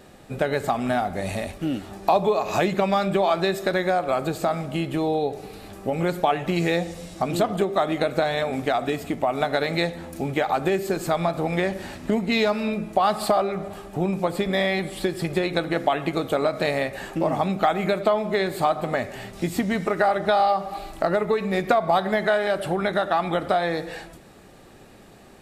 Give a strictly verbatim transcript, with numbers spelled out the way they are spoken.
जनता के सामने आ गए हैं। अब हाईकमान जो आदेश करेगा, राजस्थान की जो कांग्रेस पार्टी है, हम सब जो कार्यकर्ता हैं उनके आदेश की पालना करेंगे, उनके आदेश से सहमत होंगे, क्योंकि हम पाँच साल खून पसीने से सिंचाई करके पार्टी को चलाते हैं और हम कार्यकर्ताओं के साथ में किसी भी प्रकार का अगर कोई नेता भागने का या छोड़ने का काम करता है